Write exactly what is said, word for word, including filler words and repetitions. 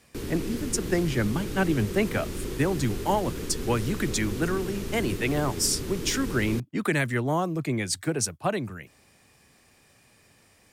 And even some things you might not even think of. They'll do all of it, while you could do literally anything else. With TruGreen, you can have your lawn looking as good as a putting green.